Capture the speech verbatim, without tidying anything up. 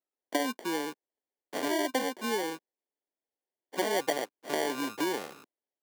Thank you. How about you? How about how you doing?